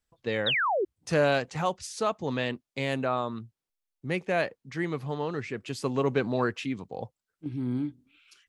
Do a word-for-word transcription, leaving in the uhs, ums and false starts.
there to to help supplement and um make that dream of home ownership just a little bit more achievable. Mm-hmm.